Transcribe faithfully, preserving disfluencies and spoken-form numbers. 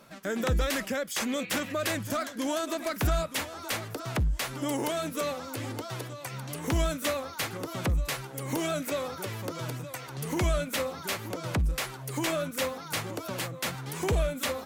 Änder deine Caption und triff mal den Takt, du Hurensohn, fuck's ab. Du Hurensohn, Hurensohn, Hurensohn, Hurensohn, Hurensohn, Hurensohn, Hurensohn.